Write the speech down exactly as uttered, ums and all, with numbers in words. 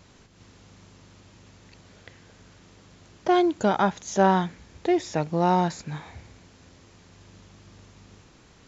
танька овца ты согласна